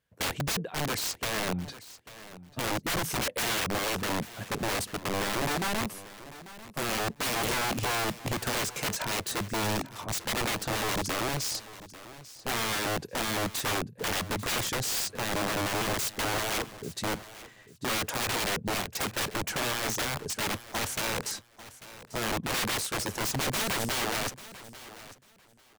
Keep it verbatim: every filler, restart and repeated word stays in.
he did understand, um, even for the era more than I think most people know about. Um, he, he taught his kids how to be hospitable to one another's, and, and to uh, be gracious, and when they want to spill out, to, you know, try to not take that, internalize that, it's not a fault. Um, all those sorts of things. So my dad is very